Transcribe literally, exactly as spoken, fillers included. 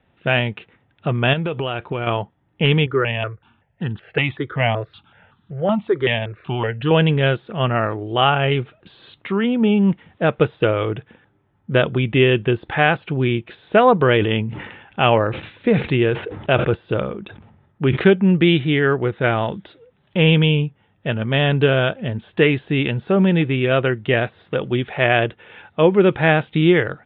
thank Amanda Blackwell, Amy Graham, and Stacy Krause once again for joining us on our live streaming episode that we did this past week celebrating our fiftieth episode. We couldn't be here without Amy and Amanda and Stacy and so many of the other guests that we've had over the past year.